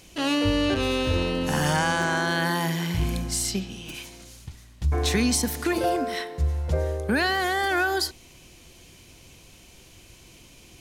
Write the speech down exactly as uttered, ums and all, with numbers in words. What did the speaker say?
I see trees of green, red